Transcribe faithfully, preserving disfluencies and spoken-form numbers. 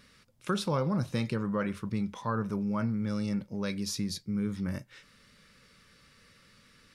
First of all, I want to thank everybody for being part of the one million Legacies movement.